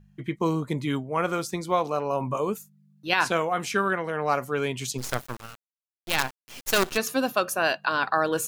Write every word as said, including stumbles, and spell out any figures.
people who can do one of those things well, let alone both. Yeah. So I'm sure we're going to learn a lot of really interesting stuff from her. Yeah. So just for the folks that uh, are listening